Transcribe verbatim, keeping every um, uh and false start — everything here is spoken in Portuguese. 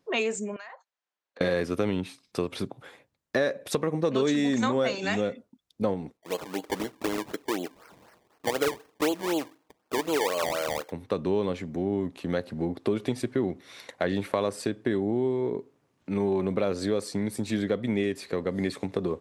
mesmo, né? É, exatamente. Só pra, é só pra computador notebook e não, não, é, tem, né? não é... Não, notebook também tem C P U. Na verdade, todo, todo uh, computador, notebook, MacBook, todos têm C P U. A gente fala C P U no, no Brasil, assim, no sentido de gabinete, que é o gabinete de computador.